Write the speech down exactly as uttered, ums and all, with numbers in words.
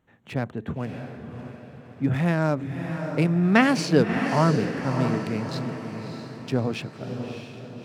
chapter twenty. You have a massive army coming against Jehoshaphat.